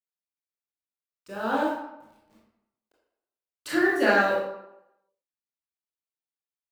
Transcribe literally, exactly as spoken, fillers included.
Duh. Turns out